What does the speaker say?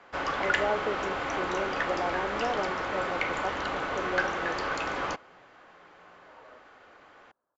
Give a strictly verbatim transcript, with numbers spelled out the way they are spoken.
Els altres instruments de la banda van ser retocats posteriorment.